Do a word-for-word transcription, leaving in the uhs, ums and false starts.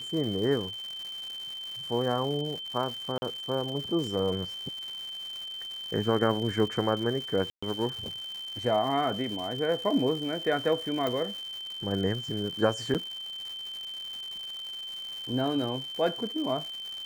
esse e-mail foi há um, fa- fa- foi há muitos anos. Eu jogava um jogo chamado Minecraft, já jogou? Já, demais. É famoso, né? Tem até o filme agora. Mas mesmo, assim, já assistiu? Não, não. Pode continuar.